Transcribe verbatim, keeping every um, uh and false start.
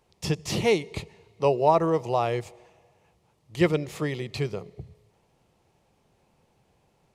to take the water of life given freely to them.